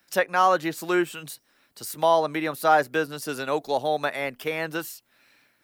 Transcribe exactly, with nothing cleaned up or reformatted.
technology solutions to small and medium-sized businesses in Oklahoma and Kansas.